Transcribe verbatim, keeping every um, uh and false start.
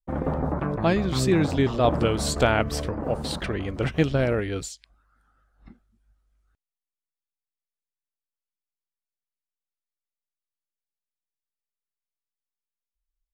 I seriously love those stabs from off-screen, they're hilarious.